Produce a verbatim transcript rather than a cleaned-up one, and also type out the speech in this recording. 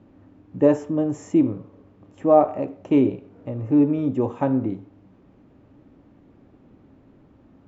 Desmond Sim Chua Ek Kay and Hilmi Johandi